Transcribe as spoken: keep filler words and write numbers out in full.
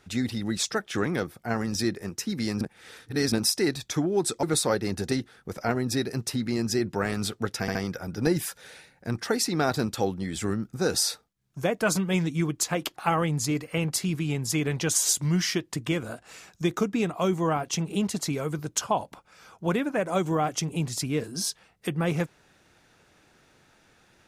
duty restructuring of R N Z and T V N Z. It is instead towards oversight entity with R N Z and T V N Z brands retained underneath. And Tracy Martin told Newsroom this. That doesn't mean that you would take R N Z and T V N Z and just smoosh it together. There could be an overarching entity over the top. Whatever that overarching entity is, it may have